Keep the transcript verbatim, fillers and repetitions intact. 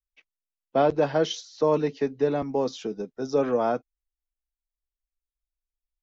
بعد هشت ساله که دلم باز شده، بذار راحت